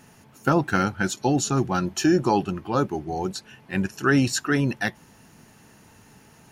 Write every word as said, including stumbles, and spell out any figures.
Falco has also won two Golden Globe Awards and three Screen Actors Guild Awards.